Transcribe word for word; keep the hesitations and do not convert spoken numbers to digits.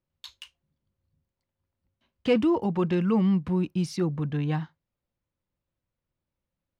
Kedu obodo Lome bụ isi obodo ya?